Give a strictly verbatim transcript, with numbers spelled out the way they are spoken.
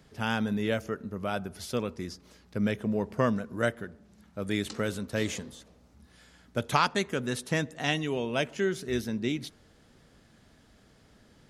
time and the effort and provide the facilities to make a more permanent record of these presentations. The topic of this tenth annual lectures is indeed